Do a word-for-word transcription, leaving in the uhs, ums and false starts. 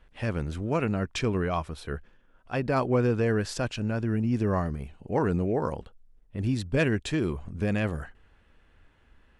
Heavens, what an artillery officer! I doubt whether there is such another in either army, or in the world. And he's better, too, than ever.